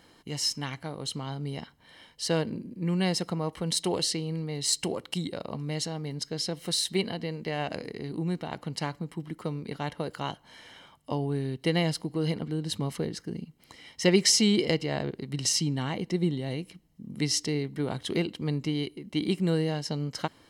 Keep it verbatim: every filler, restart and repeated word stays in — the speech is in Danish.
Jeg snakker også meget mere. Så nu når jeg så kommer op på en stor scene med stort gear og masser af mennesker, så forsvinder den der øh, umiddelbare kontakt med publikum i ret høj grad. Og øh, den er jeg sgu gået hen og blevet lidt småforelsket i. Så jeg vil ikke sige, at jeg vil sige nej. Det vil jeg ikke, hvis det blev aktuelt. Men det, det er ikke noget, jeg sådan træ-